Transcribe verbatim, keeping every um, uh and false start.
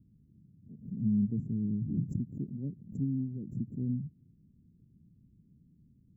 Uh, there's a chicken, white, three white chicken.